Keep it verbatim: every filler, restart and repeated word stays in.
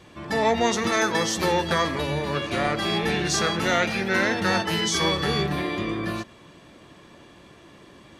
Όμως λέγω στο καλό, γιατί είσαι μια γυναίκα της οδύνης.